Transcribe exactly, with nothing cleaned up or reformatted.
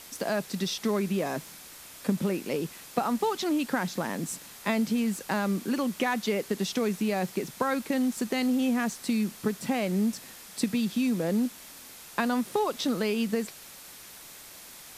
the Earth to destroy the Earth completely. But unfortunately, he crash lands, and his um, little gadget that destroys the Earth gets broken. So then he has to pretend to be human. And unfortunately, there's